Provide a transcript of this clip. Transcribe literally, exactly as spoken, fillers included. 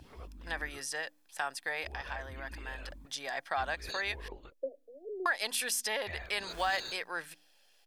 Never used it. Sounds great. I highly recommend G I products for you. More interested in what it reveals